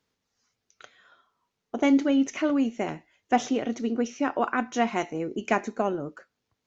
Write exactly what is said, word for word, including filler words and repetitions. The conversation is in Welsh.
Oedd e'n dweud celwyddau, felly rydw i'n gweithio o adre heddiw i gadw golwg.